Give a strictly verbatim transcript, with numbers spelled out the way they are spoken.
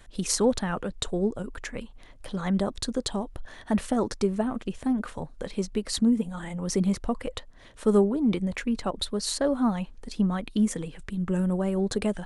He sought out a tall oak tree, climbed up to the top, and felt devoutly thankful that his big smoothing iron was in his pocket, for the wind in the treetops was so high that he might easily have been blown away altogether.